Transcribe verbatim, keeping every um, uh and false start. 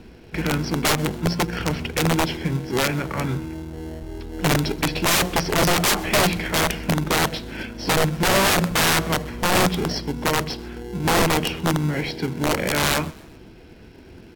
Grenze und da, wo unsere Kraft endet, fängt seine an. Und ich glaube, dass unsere Abhängigkeit von Gott so ein wunderbarer Punkt ist, wo Gott Wunder tun möchte, wo er